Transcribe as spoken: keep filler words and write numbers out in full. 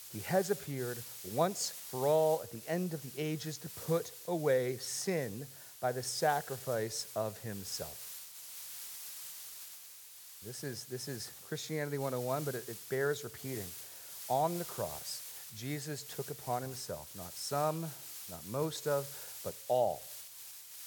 He has appeared once for all at the end of the ages to put away sin by the sacrifice of himself. This is, this is Christianity one oh one, but it, it bears repeating. On the cross, Jesus took upon himself, not some, not most of, but all